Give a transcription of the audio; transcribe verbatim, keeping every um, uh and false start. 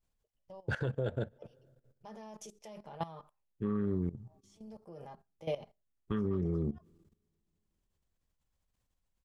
ど、まだちっちゃいから、うん、しんどくなって、うん、